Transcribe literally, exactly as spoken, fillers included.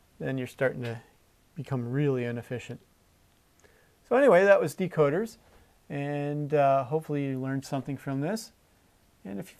then you're starting to become really inefficient. So anyway, that was decoders, and uh, hopefully you learned something from this. And if you